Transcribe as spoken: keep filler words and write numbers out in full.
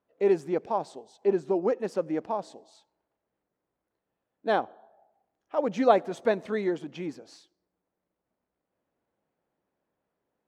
It is the apostles. It is the witness of the apostles. Now, how would you like to spend three years with Jesus?